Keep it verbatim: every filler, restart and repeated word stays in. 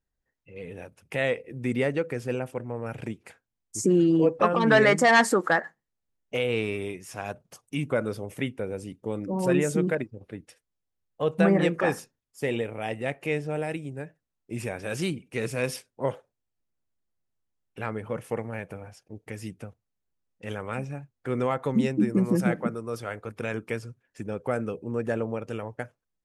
Exacto. Que diría yo que esa es la forma más rica. O Sí, o cuando le también, echan azúcar. eh, exacto. Y cuando son fritas, así, con sal Uy, y sí, azúcar y son fritas. O muy también, rica. pues, se le raya queso a la harina y se hace así, que esa es, oh, la mejor forma de todas. Un quesito en la masa, que uno va comiendo y uno no sabe cuándo uno se va a encontrar el queso, sino cuando uno ya lo muerde en la boca.